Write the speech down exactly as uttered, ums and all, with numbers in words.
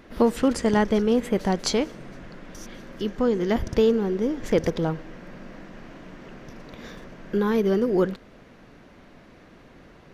இப்போ ஃப்ரூட்ஸ் எல்லாத்தையுமே சேர்த்தாச்சு. இப்போ இதில் தேன் வந்து சேர்த்துக்கலாம். நான் இது வந்து ஒரு